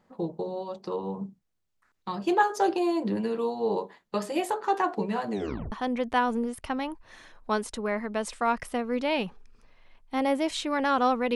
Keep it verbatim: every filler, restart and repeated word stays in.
보고 또 어 희망적인 눈으로 그것을 해석하다 보면은 A hundred thousand is coming, wants to wear her best frocks every day. And as if she were not already